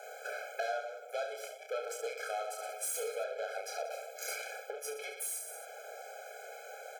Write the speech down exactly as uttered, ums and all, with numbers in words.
ähm, weil, ich, weil ich den gerade selber in der Hand habe. Und so gibt es